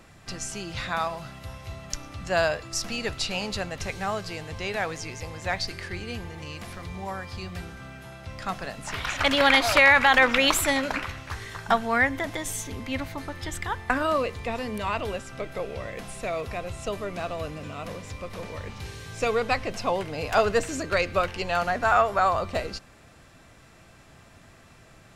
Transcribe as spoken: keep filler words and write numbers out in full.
to see how the speed of change on the technology and the data I was using was actually creating the need for more human competencies. And you want to share about a recent award that this beautiful book just got? Oh, it got a Nautilus Book Award. So got a silver medal in the Nautilus Book Award. So Rebecca told me, oh, this is a great book, you know, and I thought, oh, well, okay.